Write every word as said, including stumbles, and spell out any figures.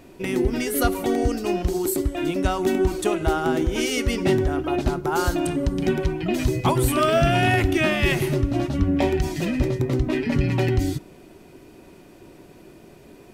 Umisafuna umbuso ingawuthola yibi nendaba nabantu awusweke